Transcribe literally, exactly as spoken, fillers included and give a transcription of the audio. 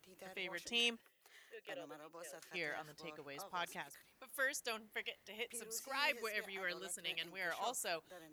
favorite team here on the Takeaways podcast. But first, don't forget to hit subscribe wherever you are listening, and we are also